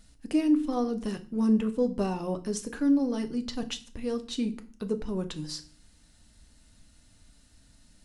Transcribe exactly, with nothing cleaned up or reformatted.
Again followed that wonderful bow as the colonel lightly touched the pale cheek of the poetess.